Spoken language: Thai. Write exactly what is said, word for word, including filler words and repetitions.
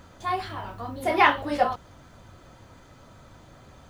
ใช่ค่ะแล้วก็มีฉันอยากคุยกับ